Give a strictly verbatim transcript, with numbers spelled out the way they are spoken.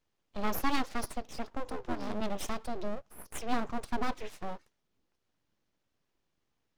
La seule infrastructure contemporaine est le château d'eau, situé en contrebas plus fort.